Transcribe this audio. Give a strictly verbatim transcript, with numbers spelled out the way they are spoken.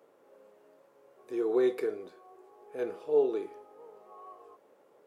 the awakened and holy.